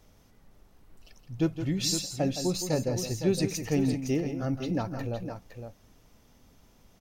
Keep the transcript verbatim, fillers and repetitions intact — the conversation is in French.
De plus, elle possède à ses deux extrémités un pinacle.